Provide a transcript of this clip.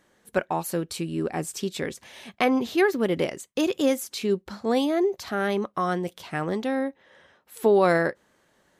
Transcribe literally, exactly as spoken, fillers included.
but also to you as teachers. And here's what it is. It is to plan time on the calendar for